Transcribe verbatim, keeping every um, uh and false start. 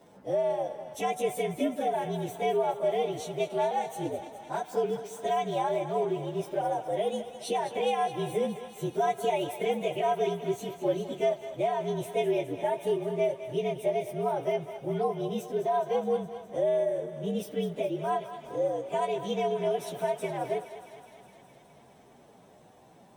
Ceea ce se întâmplă la Ministerul Apărării și declarațiile absolut stranii ale noului ministru al Apărării și a treia vizând situația extrem de gravă, inclusiv politică, de la Ministerul Educației, unde, bineînțeles, nu avem un nou ministru, dar avem un uh, ministru interimar uh, care vine uneori și face navete